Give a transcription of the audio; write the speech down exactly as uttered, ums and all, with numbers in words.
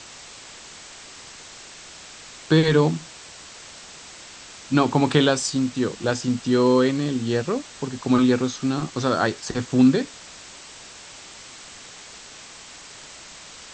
pero no, como que la sintió, la sintió en el hierro, porque como el hierro es una, o sea, ahí se funde.